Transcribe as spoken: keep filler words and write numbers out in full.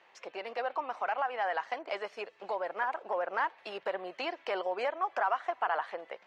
que tienen que ver con mejorar la vida de la gente. Es decir, gobernar, gobernar y permitir que el gobierno trabaje para la gente.